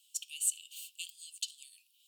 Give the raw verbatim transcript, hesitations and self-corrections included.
myself. I love to learn